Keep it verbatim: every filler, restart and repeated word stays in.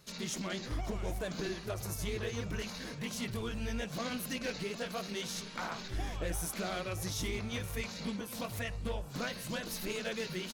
Ich mein, guck auf dein Bild, das ist jeder ihr Blick. Dich hier dulden in Advance, Digga, geht einfach nicht. Ah, es ist klar, dass ich jeden hier fick. Du bist zwar fett, doch bleibst Raps Federgewicht.